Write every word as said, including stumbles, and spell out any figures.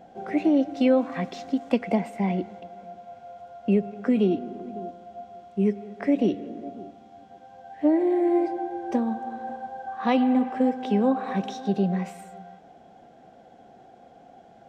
ゆっくり息を吐き切ってください。ゆっくりゆっくりふーっと肺の空気を吐き切ります。